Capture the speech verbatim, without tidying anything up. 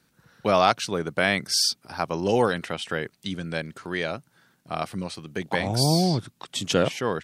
Well, actually, the banks have a lower interest rate even than Korea uh, for most of the big banks. Oh, 진짜요? Sure.